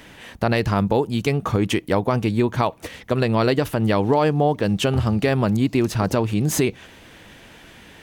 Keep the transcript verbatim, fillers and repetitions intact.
但係譚寶已經拒絕有關嘅要求。咁另外呢，一份由 Roy Morgan 進行嘅民意調查就顯示，